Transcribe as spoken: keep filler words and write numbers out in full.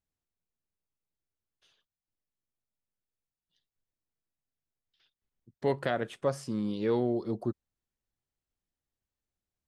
Pô, cara, tipo assim, eu, eu curto.